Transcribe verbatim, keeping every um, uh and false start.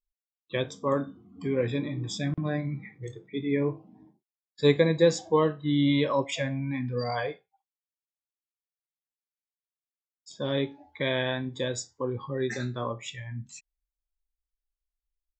chat support duration in the same length with the video. So you can adjust for the option in the right. So I can adjust for the horizontal option.